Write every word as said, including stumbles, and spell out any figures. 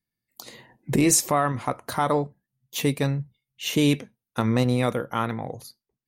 This farm had cattle, chicken, sheep and many other animals.